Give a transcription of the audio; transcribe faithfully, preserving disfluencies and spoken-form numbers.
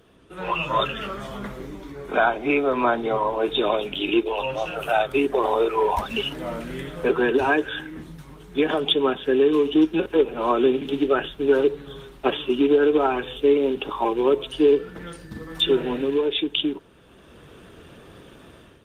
La viva manio join gilibo la viva oro hani به لایف یه همچین مسئله وجود نداره. حالا این دیگه بستگی داره بستگی داره به عرصه انتخابات که چگونه باشه کی